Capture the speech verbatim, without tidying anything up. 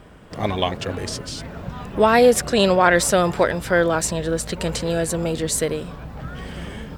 on a long-term basis. Why is clean water so important for Los Angeles to continue as a major city?